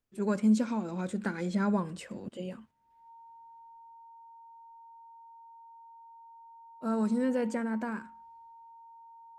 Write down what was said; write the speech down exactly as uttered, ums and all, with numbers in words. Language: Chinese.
如果天气好的话，去打一下网球这样。呃，我现在在加拿大。